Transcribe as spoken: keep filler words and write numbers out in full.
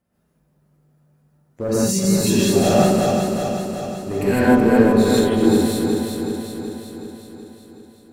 Voici ce soir les grains de la